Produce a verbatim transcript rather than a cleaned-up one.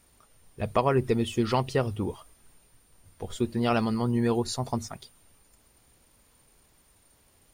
La parole est à Monsieur Jean-Pierre Door, pour soutenir l'amendement numéro cent trente-cinq.